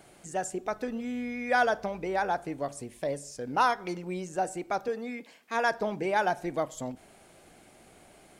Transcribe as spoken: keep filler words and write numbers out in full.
Louisa s'est pas tenue, à la tombée, elle a fait voir ses fesses. Marie-Louise s'est pas tenue, à la tombée, elle a fait voir son...